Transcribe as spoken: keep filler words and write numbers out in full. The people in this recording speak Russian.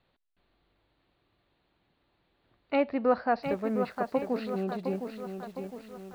эй ты блохастая вонючка покушай мне эйч ди